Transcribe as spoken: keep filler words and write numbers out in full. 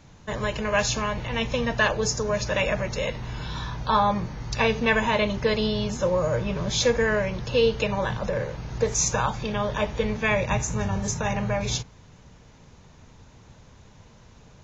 like in a restaurant, and I think that that was the worst that I ever did. Um, I've never had any goodies or, you know, sugar and cake and all that other good stuff. You know, I've been very excellent on this diet. I'm very